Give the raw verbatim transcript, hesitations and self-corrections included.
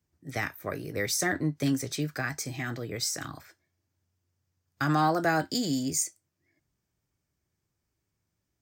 that for you. There's certain things that you've got to handle yourself. I'm all about ease,